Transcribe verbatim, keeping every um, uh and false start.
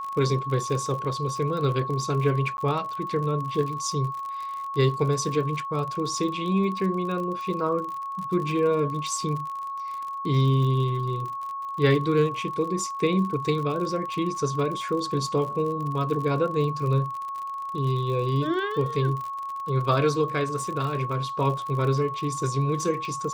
por exemplo, vai ser essa próxima semana, vai começar no dia vinte e quatro e terminar no dia vinte e cinco. E aí começa dia vinte e quatro cedinho e termina no final do dia vinte e cinco. E, e aí durante todo esse tempo tem vários artistas, vários shows que eles tocam madrugada dentro, né? E aí, pô, tem em vários locais da cidade, vários palcos com vários artistas, e muitos artistas